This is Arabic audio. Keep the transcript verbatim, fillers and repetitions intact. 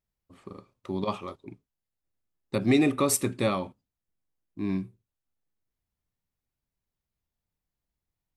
فتوضح لك. طب مين الكاست بتاعه؟ امم.